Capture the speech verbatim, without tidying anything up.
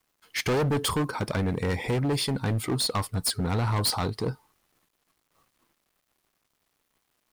Steuerbetrug hat einen erheblichen Einfluss auf nationale Haushalte.